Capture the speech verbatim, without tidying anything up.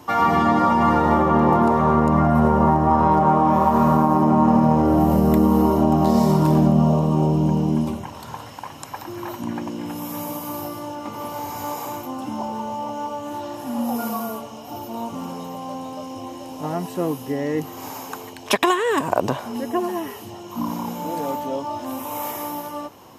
I'm so gay. Chocolate! Chocolate!